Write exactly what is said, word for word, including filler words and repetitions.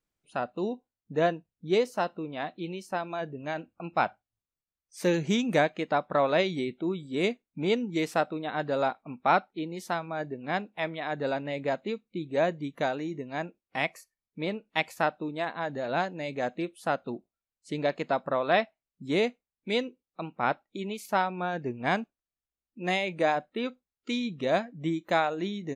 satu dan Y satu-nya ini sama dengan empat. Sehingga kita peroleh yaitu Y min Y satu-nya adalah empat, ini sama dengan M-nya adalah negatif tiga dikali dengan X min X satu-nya adalah negatif satu. Sehingga kita peroleh Y min empat ini sama dengan negatif tiga dikali